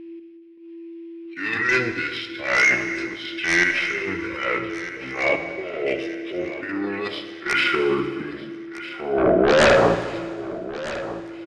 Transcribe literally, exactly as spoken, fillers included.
During this time, the station had a number of popular specialties for